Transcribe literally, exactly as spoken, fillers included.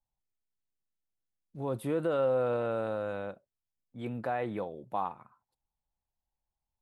我觉得应该有吧。